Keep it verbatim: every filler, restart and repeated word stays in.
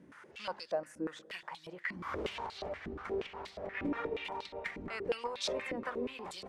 Но ты танцуешь как американец. Это лучший театр в мире.